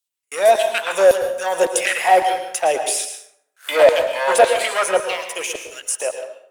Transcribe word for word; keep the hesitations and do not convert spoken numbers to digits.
Yeah, all the, all the dead Hagrid types. Yeah. Which I think he wasn't a politician, but still.